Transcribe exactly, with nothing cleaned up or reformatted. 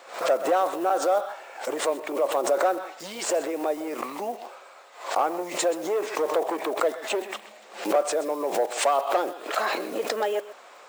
tadiavinaza rehefa mitondra fanjakana iza le mahery loha anohitra ny hevitro ataoko eto kaikiketo mba tsy hanaonaovako fahatany eto mahery